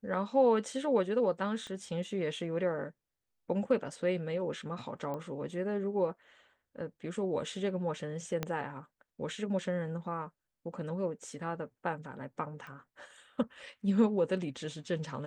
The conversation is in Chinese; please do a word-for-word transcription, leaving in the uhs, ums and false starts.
然后其实我觉得我当时情绪也是有点儿崩溃吧，所以没有什么好招数。我觉得如果呃，比如说我是这个陌生人，现在啊，我是这个陌生人的话，我可能会有其他的办法来帮他，因为我的理智是正常的。